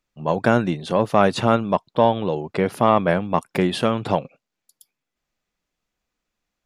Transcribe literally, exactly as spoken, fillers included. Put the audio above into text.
某間連鎖快餐麥當勞嘅花名麥記相同